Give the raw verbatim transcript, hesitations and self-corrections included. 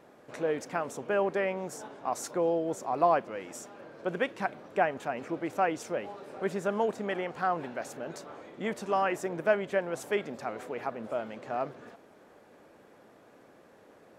Includes council buildings, our schools, our libraries. But the big game change will be phase three, which is a multi-million pound investment utilising the very generous feed-in tariff we have in Birmingham